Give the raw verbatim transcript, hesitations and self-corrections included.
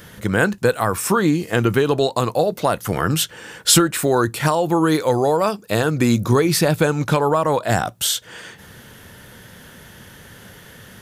recommend that are free and available on all platforms. Search for Calvary Aurora and the Grace F M Colorado apps.